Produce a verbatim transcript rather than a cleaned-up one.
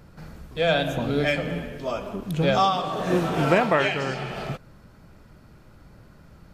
Yeah, and, and blood. Yeah. Um, vampires yes. are...